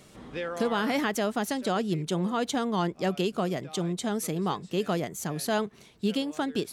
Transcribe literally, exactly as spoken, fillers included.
佢話喺下晝發生咗嚴重開槍案，有幾個人中槍死亡，幾個人受傷，已經分別